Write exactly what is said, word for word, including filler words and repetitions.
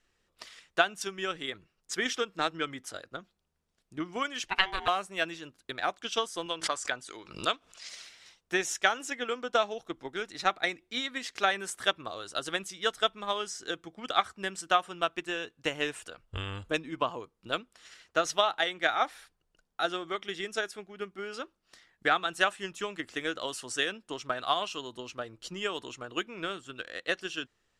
Dann zu mir hin. Zwei Stunden hatten wir Mietzeit, ne? Nun wohne ich bekanntermaßen ja nicht in, im Erdgeschoss, sondern fast ganz oben, ne? Das ganze Gelumpe da hochgebuckelt. Ich habe ein ewig kleines Treppenhaus. Also wenn Sie Ihr Treppenhaus äh, begutachten, nehmen Sie davon mal bitte die Hälfte. Mhm. Wenn überhaupt, ne? Das war ein Geaff. Also wirklich jenseits von Gut und Böse. Wir haben an sehr vielen Türen geklingelt, aus Versehen. Durch meinen Arsch oder durch mein Knie oder durch meinen Rücken, ne? So etliche